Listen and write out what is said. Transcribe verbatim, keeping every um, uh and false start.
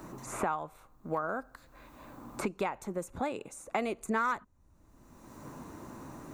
self-work to get to this place. And it's not